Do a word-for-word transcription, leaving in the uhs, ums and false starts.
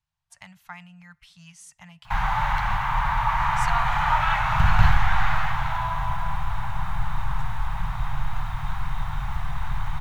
and finding your peace in a chaotic world. So